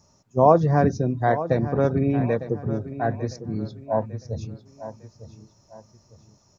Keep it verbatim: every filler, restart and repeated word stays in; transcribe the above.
George Harrison had temporarily left the group at this stage of the session.